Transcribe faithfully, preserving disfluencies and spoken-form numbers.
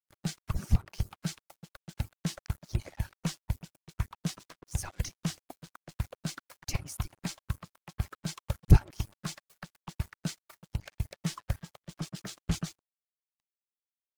Fuck yeah. Salty. Tasty. Funky.